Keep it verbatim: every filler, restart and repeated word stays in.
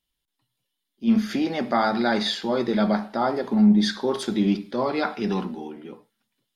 Infine parla ai suoi della battaglia con un discorso di vittoria ed orgoglio.